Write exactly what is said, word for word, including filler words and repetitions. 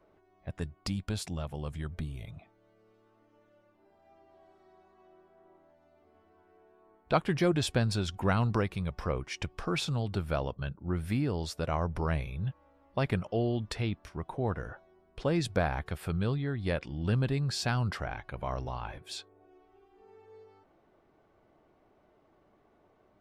at the deepest level of your being. Doctor Joe Dispenza's groundbreaking approach to personal development reveals that our brain, like an old tape recorder, plays back a familiar yet limiting soundtrack of our lives.